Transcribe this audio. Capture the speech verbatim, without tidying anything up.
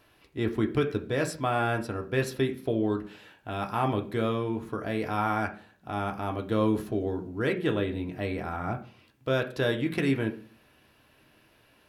If we put the best minds and our best feet forward, uh, I'm a go for A I. Uh, I'm a go for regulating A I. But uh, you could even